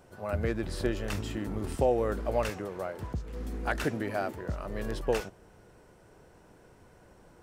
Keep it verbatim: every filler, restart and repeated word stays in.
When I made the decision to move forward, I wanted to do it right. I couldn't be happier. I mean, this boat